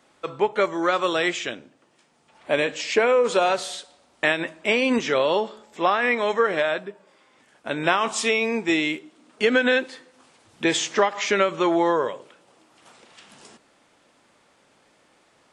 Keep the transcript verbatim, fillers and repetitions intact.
the book of Revelation. And it shows us an angel flying overhead, announcing the imminent destruction of the world.